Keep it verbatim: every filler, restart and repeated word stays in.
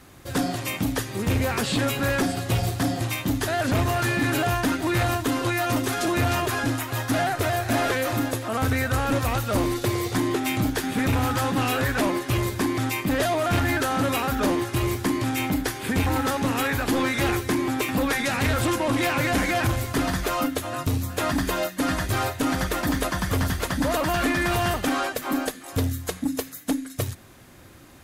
We got shit this. Everybody is up. We up, we up, we up. Hey, hey, hey. راني ضارب عنده في مانا معينه. يا وراني ضارب عنده في مانا معينه. هو يقع هو يقع يا صوبه يقع يقع يقع.